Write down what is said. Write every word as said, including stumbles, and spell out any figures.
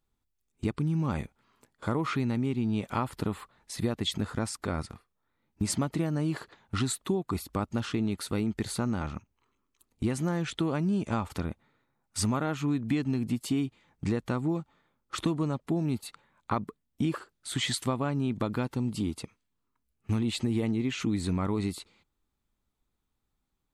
Я понимаю хорошие намерения авторов святочных рассказов, несмотря на их жестокость по отношению к своим персонажам. Я знаю, что они, авторы, замораживают бедных детей для того, чтобы напомнить об их существовании богатым детям. Но лично я не решусь заморозить